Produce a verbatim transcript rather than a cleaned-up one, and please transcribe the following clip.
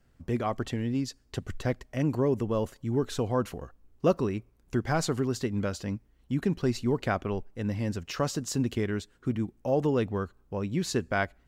big opportunities to protect and grow the wealth you work so hard for. Luckily, through passive real estate investing, you can place your capital in the hands of trusted syndicators who do all the legwork while you sit back